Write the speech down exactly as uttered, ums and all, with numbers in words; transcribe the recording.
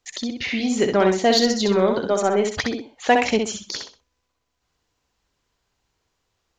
qui puise dans les sagesses du monde dans un esprit syncrétique.